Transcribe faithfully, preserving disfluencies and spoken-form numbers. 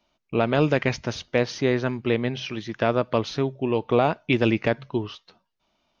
La mel d'aquesta espècie és àmpliament sol·licitada pel seu color clar i delicat gust.